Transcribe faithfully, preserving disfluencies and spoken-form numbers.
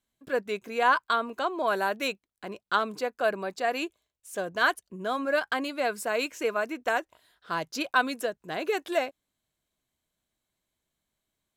प्रतिक्रिया आमकां मोलादीक आनी आमचे कर्मचारी सदांच नम्र आनी वेवसायीक सेवा दितात हाची आमी जतनाय घेतले.